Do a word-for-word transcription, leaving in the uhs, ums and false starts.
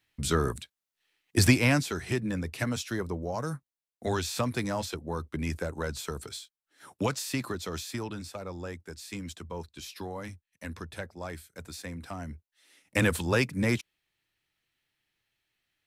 observed. Is the answer hidden in the chemistry of the water, or is something else at work beneath that red surface? What secrets are sealed inside a lake that seems to both destroy and protect life at the same time? And if lake nature